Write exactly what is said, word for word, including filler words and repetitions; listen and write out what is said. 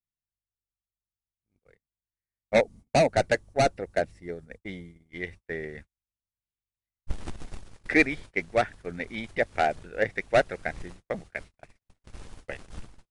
Bueno, oh, vamos a cantar cuatro canciones y este Chris que guasco y te este cuatro canciones vamos a cantar. Bueno.